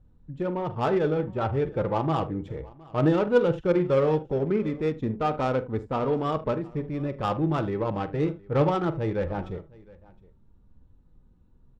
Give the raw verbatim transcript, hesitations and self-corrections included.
જેમાં high alert જાહેર કરવામાં આવ્યું છે અને અર્ધલશ્કરી દળો કોમી રીતે ચિંતાકારક વિસ્તારોમાં પરિસ્થિતિને કાબૂમાં લેવા માટે રવાના થઈ રહ્યા છે.